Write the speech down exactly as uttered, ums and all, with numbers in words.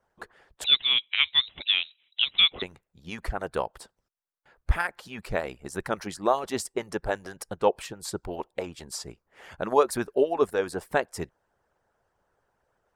you can adopt. PAC U K is the country's largest independent adoption support agency and works with all of those affected